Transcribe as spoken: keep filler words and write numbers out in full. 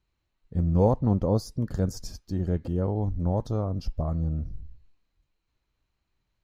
Im Norden und Osten grenzt die Região Norte an Spanien.